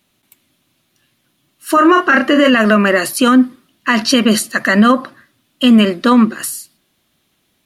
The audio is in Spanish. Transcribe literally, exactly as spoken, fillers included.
Forma parte de la aglomeración Alchevsk-Stakhanov, en el Donbass.